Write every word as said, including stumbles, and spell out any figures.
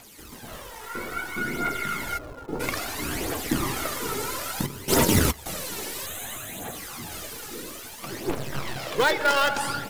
Right, lads!